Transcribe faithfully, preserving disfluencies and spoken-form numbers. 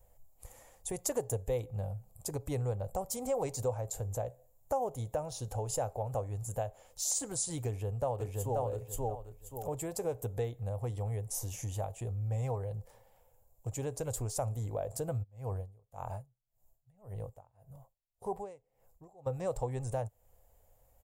所以这个 debate 呢，这个辩论呢，到今天为止都还存在。到底当时投下广岛原子弹是不是一个人道的人道的做？我觉得这个 debate 呢会永远持续下去，没有人，我觉得真的除了上帝以外，真的没有人有答案，没有人有答案哦。会不会如果我们没有投原子弹，